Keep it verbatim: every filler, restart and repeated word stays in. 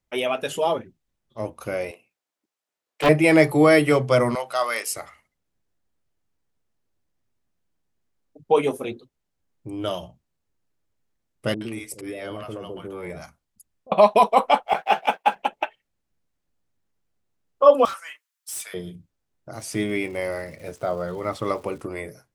para llevarte suave. Ok. ¿Qué tiene cuello pero no cabeza? Un pollo frito. No. Mm, Perdiste, ya tienes una una sola sola oportunidad. oportunidad. ¿Cómo así? Sí. Así vine esta vez, una sola oportunidad.